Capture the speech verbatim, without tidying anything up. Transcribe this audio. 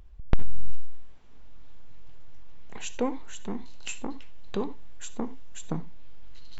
что что что то что что